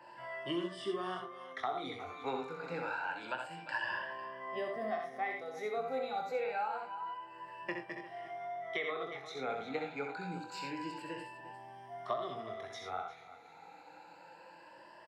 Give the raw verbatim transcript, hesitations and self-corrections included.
飲酒は神や冒涜ではありませんから。欲が深いと地獄に落ちるよ。獣たちは皆欲に忠実です。この者たちは